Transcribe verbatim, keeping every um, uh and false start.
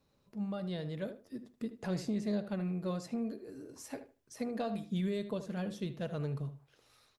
뿐만이 아니라 당신이 생각하는 거 생, 사- 생각 이외의 것을 할 수 있다라는 거.